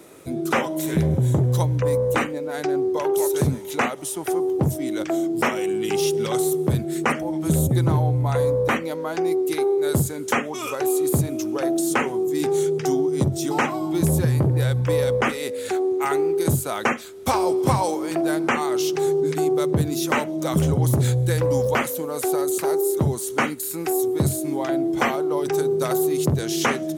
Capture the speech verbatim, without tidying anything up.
Komm, wir gehen in einen Boxring. Klar bist du für Profile, weil ich lost bin. Hip-Hop ist genau mein Ding, ja meine Gegner sind tot, weil sie sind Rack, so wie du Idiot. Bist ja in der B R B angesagt, Pau, Pau in dein Arsch. Lieber bin ich obdachlos, denn du warst nur das ersatzlos. Wenigstens wissen nur ein paar Leute, dass ich der Shit